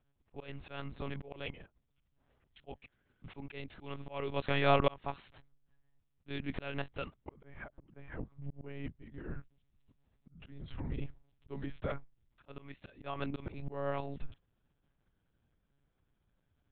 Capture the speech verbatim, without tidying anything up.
och en Svensson i Borlänge. Och funkar inte skolan för vad ska han göra då fast? Ludvig klarinetten. They have, they have way bigger dreams for me. De visste. Ja, de visste. Ja, men de är world.